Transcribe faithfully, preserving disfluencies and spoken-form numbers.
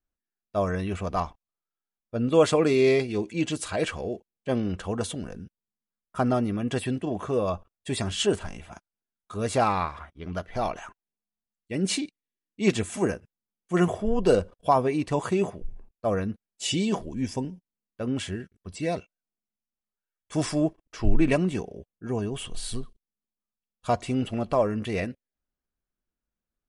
道人又说道：本座手里有一只财筹，正愁着送人，看到你们这群渡客，就想试探一番，阁下赢得漂亮。言讫，一指妇人，妇人忽地化为一条黑虎，道人骑虎御风，登时不见了。屠夫矗立良久，若有所思。他听从了道人之言，